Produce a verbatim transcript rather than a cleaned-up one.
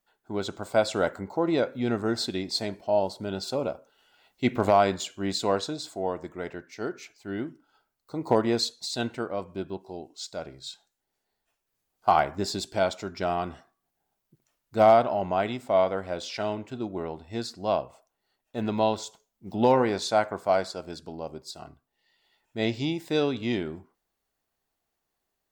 who was a professor at Concordia University, Saint Paul's, Minnesota. He provides resources for the Greater Church through Concordia's Center of Biblical Studies. Hi, this is Pastor John. God Almighty Father has shown to the world His love in the most glorious sacrifice of His beloved Son. May He fill you